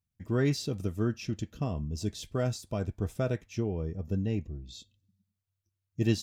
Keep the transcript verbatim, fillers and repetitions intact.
The grace of the virtue to come is expressed by the prophetic joy of the neighbours. It is